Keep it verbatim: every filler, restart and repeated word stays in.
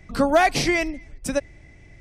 Correction to the